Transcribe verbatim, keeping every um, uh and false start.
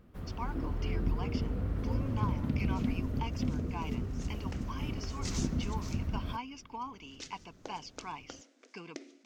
Sparkle to your collection, Blue Nile can offer you expert guidance and a wide assortment of jewelry of the highest quality at the best price. Go to